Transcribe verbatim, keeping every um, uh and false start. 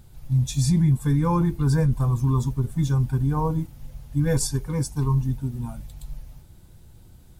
Gli incisivi inferiori presentano sulla superficie anteriori diverse creste longitudinali.